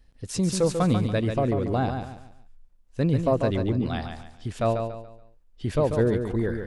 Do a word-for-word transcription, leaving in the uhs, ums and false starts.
It seemed so funny that he thought he would laugh. Then he thought that he wouldn't laugh. He felt... he felt very queer.